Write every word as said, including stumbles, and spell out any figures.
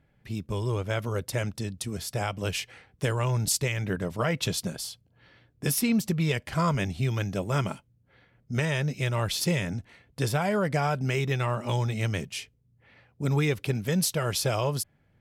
people who have ever attempted to establish their own standard of righteousness. This seems to be a common human dilemma. Men, in our sin, desire a God made in our own image. When we have convinced ourselves